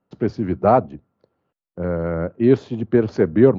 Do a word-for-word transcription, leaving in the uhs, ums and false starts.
expressividade, é, esse de perceber